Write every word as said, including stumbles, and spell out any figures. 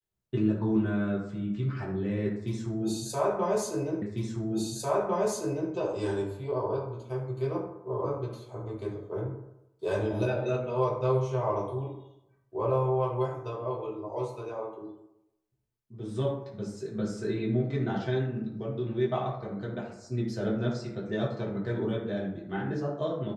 اللاجونة، في في محلات، في سوق. بس ساعات بحس ان انت في سوق. بس ساعات بحس ان انت يعني في اوقات بتحب كده واوقات بتحب كده، فاهم؟ يعني لا ده اللي هو الدوشة على طول، ولا هو الوحدة بقى والعزلة دي على طول. بالظبط. بس بس ايه، ممكن عشان برضو نويبع اكتر مكان بيحسسني بسلام نفسي، فتلاقيه اكتر مكان قريب لقلبي، مع ان ساعات اه